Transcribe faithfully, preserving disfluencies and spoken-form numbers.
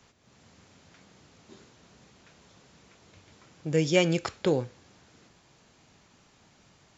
да я никто